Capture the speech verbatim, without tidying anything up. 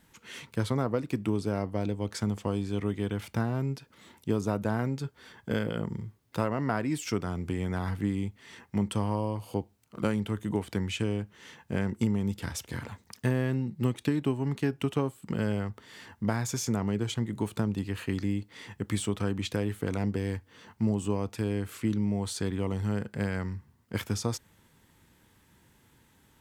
کسان اولی که دوز اول واکسن فایزر رو گرفتند یا زدند تقریبا مریض شدن به یه نحوی، منتها خب اینطور که گفته میشه ایمنی کسب کردن. نکته دومی که دو تا بحث سینمایی داشتم که گفتم دیگه خیلی اپیزودهای بیشتری فعلا به موضوعات فیلم و سریال اینها اختصاص